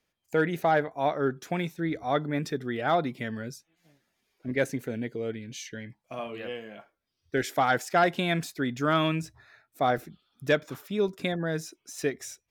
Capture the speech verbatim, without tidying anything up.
thirty-five or twenty-three augmented reality cameras. I'm guessing for the Nickelodeon stream. Oh, yeah, yeah. yeah. There's five sky cams, three drones, five depth of field cameras, six